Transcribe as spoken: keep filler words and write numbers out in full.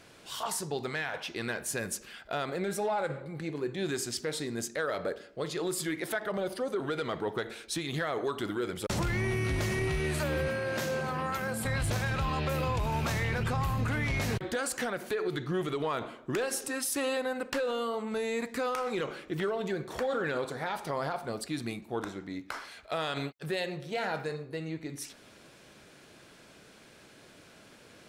possible to match in that sense. Um, and there's a lot of people that do this, especially in this era, but why don't you listen to it? In fact, I'm gonna throw the rhythm up real quick so you can hear how it worked with the rhythm. So it does kind of fit with the groove of the one. Rest his head in the pillow made of concrete. You know, if you're only doing quarter notes or half tone, half notes, excuse me, quarters would be, um, then yeah, then, then you could